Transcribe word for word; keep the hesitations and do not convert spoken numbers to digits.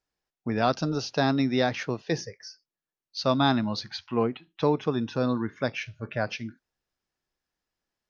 Without understanding the actual physics, some animals exploit total internal reflection for catching.